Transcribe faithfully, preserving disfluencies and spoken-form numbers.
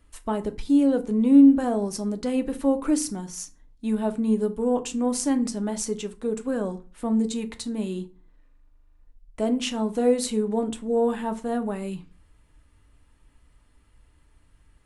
For by the peal of the noon bells on the day before Christmas, you have neither brought nor sent a message of goodwill from the Duke to me. Then shall those who want war have their way.